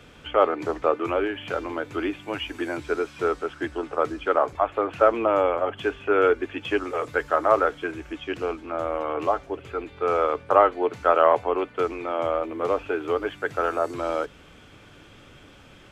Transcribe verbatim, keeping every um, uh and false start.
S-ar întâmpla Dunării, și anume turismul și, bineînțeles, pescuitul tradițional. Asta înseamnă acces dificil pe canale, acces dificil în lacuri. Sunt praguri care au apărut în numeroase zone și pe care le-am